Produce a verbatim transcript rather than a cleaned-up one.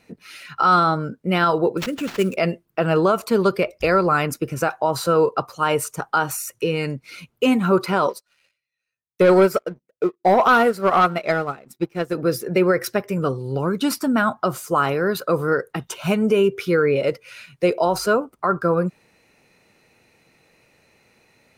Um, now, what was interesting, and and I love to look at airlines because that also applies to us in in hotels. There was all eyes were on the airlines because it was they were expecting the largest amount of flyers over a ten-day period. They also are going